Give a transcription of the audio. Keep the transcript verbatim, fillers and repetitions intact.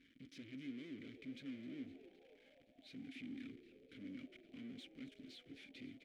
It's a heavy load, I can tell you. Said the female, coming up almost breathless with fatigue.